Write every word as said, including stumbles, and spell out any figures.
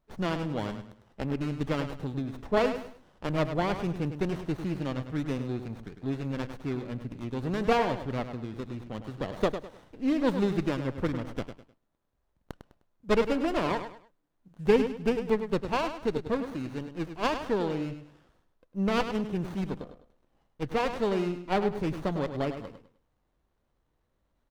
nine and one, and would need the Giants to lose twice and have Washington finish the season on a three-game losing streak, losing the next two and to the Eagles, and then Dallas would have to lose at least once as well. So the Eagles lose again, they're pretty much done. But if they win out, they, they, the, the path to the postseason is actually not inconceivable. It's actually, I would say, somewhat likely.